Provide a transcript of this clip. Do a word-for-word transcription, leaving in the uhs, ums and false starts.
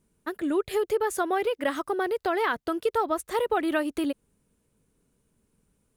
Bank ଲୁଟ୍ ହେଉଥିବା ସମୟରେ ଗ୍ରାହକମାନେ ତଳେ ଆତଙ୍କିତ ଅବସ୍ଥାରେ ପଡ଼ି ରହିଥିଲେ।